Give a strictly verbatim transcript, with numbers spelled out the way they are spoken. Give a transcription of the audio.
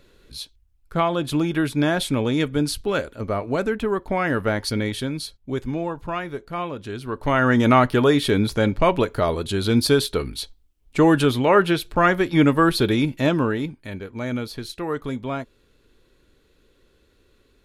College leaders nationally have been split about whether to require vaccinations, with more private colleges requiring inoculations than public colleges and systems. Georgia's largest private university, Emory, and Atlanta's historically black